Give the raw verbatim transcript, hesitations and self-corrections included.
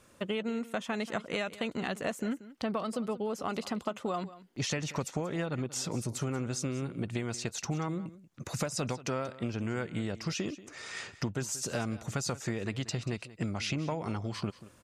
reden, wahrscheinlich auch eher trinken als essen, denn bei uns im Büro ist ordentlich Temperatur. Ich stelle dich kurz vor, ihr, damit unsere Zuhörer wissen, mit wem wir es jetzt zu tun haben. Professor Doktor Ingenieur Ilya Tuschi. Du bist ähm, Professor für Energietechnik im Maschinenbau an der Hochschule